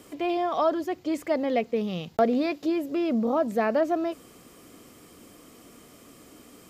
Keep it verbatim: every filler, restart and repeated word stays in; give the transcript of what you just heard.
हैं और उसे किस करने लगते हैं और ये किस भी बहुत ज़्यादा समय